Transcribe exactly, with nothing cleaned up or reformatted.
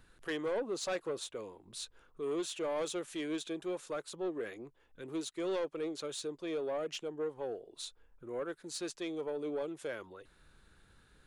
Primo, the cyclostomes, whose jaws are fused into a flexible ring, and whose gill openings are simply a large number of holes, an order consisting of only one family.